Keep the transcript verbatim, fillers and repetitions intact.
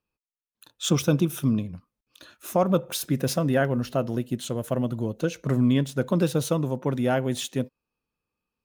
Substantivo feminino. Forma de precipitação de água no estado líquido sob a forma de gotas, provenientes da condensação do vapor de água existente.